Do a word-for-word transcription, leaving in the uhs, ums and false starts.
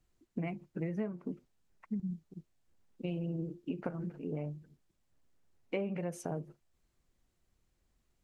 né? Por exemplo. Uhum. E, e pronto, e é, é engraçado.